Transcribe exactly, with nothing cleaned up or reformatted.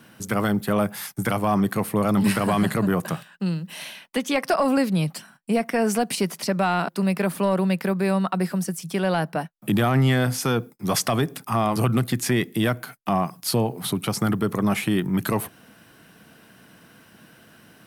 zdravém těle zdravá mikroflora nebo zdravá mikrobiota. hmm. Teď jak to ovlivnit? Jak zlepšit třeba tu mikrofloru, mikrobiom, abychom se cítili lépe? Ideální je se zastavit a zhodnotit si, jak a co v současné době pro naši mikrofloru